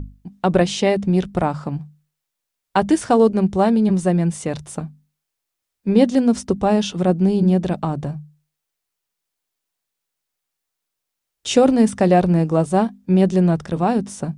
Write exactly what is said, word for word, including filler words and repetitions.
обращает мир прахом. А ты с холодным пламенем взамен сердца медленно вступаешь в родные недра ада. Черные скалярные глаза медленно открываются,